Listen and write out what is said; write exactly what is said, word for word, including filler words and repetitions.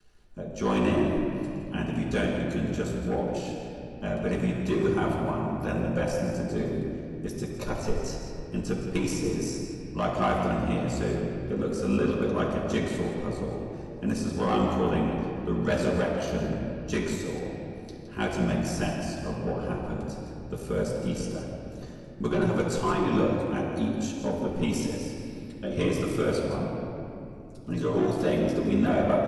uh, join in, and if you don't, you can just watch. Uh, but if you do have one, then the best thing to do is to cut it into pieces like I've done here, so it looks a little bit like a jigsaw puzzle. And this is what I'm calling the resurrection jigsaw, how to make sense of what happened the first Easter. We're going to have a tiny look at each of the pieces. Uh, here's the first one. These are all things that we know about